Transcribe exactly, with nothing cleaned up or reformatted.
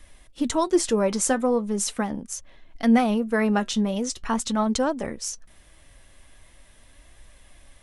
He told the story to several of his friends, and they, very much amazed, passed it on to others.